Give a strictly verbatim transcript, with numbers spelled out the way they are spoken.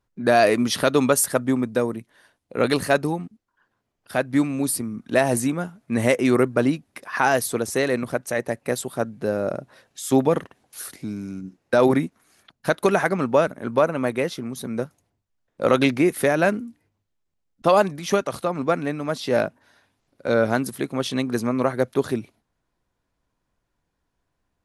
ده مش خدهم بس، خد بيهم الدوري. الراجل خدهم، خد بيهم موسم لا هزيمة، نهائي يوروبا ليج، حقق الثلاثية لأنه خد ساعتها الكاس وخد آه، السوبر في الدوري. خد كل حاجة من البايرن. البايرن ما جاش الموسم ده، الراجل جه فعلا. طبعا دي شوية أخطاء من البايرن لأنه ماشي آه، هانز فليك وماشي نجلزمان وراح جاب توخيل.